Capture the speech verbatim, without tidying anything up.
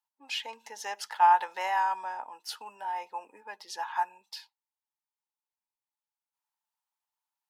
und schenk dir selbst gerade Wärme und Zuneigung über diese Hand.